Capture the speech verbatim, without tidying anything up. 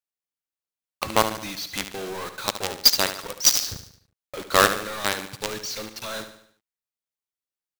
Among these people were a couple of cyclists. A gardener I employed sometime,